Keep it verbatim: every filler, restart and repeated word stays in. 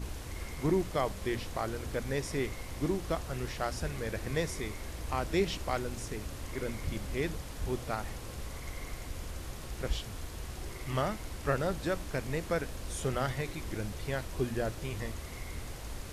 गुरु का उपदेश पालन करने से, गुरु का अनुशासन में रहने से, आदेश पालन से ग्रंथि भेद होता है। प्रश्न, माँ, प्रणव जप करने पर सुना है कि ग्रंथियां खुल जाती हैं।